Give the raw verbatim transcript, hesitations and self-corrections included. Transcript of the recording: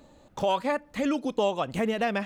ขอแค่ให้ลูกกูโตก่อนแค่นี้ได้ไหม